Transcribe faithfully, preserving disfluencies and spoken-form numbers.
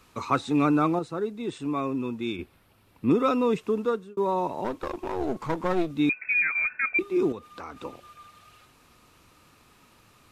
橋が流されてしまうので、村の人たちは頭を抱えていておったと。